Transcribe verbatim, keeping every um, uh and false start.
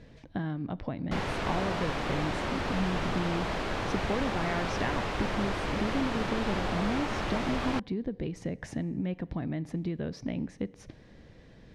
um, appointments, all of those things need to be supported by our staff, because these individuals that are homeless don't know how to do the basics and make appointments and do those things. It's